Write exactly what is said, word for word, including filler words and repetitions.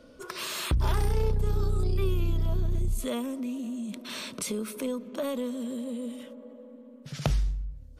I don't need a Xanny to feel better.